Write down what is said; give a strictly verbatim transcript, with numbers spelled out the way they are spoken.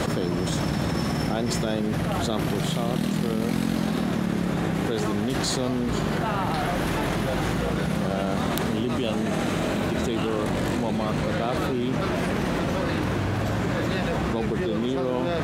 things. Einstein, Jean-Paul Sartre, President Nixon, uh, Libyan dictator Muammar Gaddafi, Robert De Niro.